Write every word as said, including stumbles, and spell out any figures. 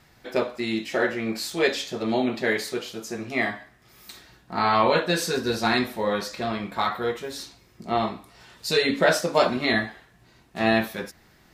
Hooked up the charging switch to the momentary switch that's in here. Uh, what this is designed for is killing cockroaches. Um, so you press the button here, and if it's